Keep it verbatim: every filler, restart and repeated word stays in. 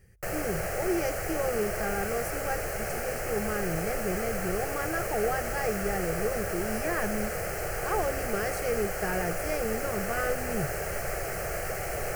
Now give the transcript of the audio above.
Ó yẹ kí o rìn tààrà lọ síwájú títí dé kí o máa rìn lẹ́gbẹ̀lẹ́gbẹ̀. Ọmọ alákàn wá dá ìyá rẹ̀ lóhùn pé ìyá mi, báwo ni màá ṣe rìn tààrà tí ẹ̀yin náà bá ń rìn?